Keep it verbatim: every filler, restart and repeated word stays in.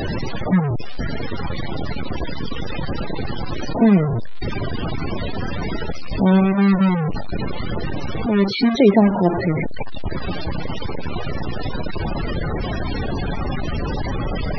어, 진짜 이상할 것 같아.